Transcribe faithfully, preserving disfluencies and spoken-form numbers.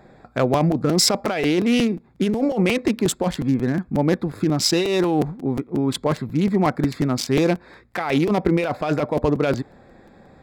é uma mudança para ele e no momento em que o esporte vive, né? Momento financeiro, o, o esporte vive uma crise financeira, caiu na primeira fase da Copa do Brasil.